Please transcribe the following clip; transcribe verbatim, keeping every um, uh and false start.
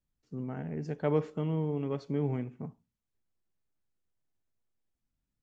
tudo mais, e acaba ficando um negócio meio ruim no final.